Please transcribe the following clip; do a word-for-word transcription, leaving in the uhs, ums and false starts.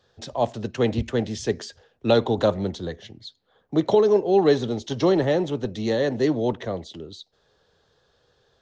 after the twenty twenty-six local government elections. We're calling on all residents to join hands with the D A and their ward councillors